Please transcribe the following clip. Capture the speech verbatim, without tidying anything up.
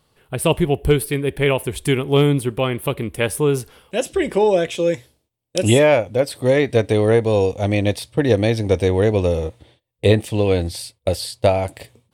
I saw people posting they paid off their student loans or buying fucking Teslas. That's pretty cool, actually. That's... Yeah, that's great that they were able. I mean, it's pretty amazing that they were able to influence a stock